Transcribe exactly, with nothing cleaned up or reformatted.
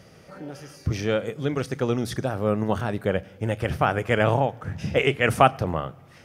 Pois uh, lembras-te daquele anúncio que dava numa rádio que era "Eu não quero fado, eu quero rock". Eu quero fado também.